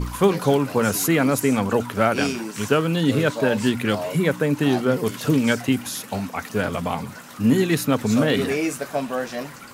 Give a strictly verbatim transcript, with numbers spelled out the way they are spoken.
Full koll på den senaste inom rockvärlden. Utöver nyheter dyker det upp heta intervjuer och tunga tips om aktuella band. Ni lyssnar på mig,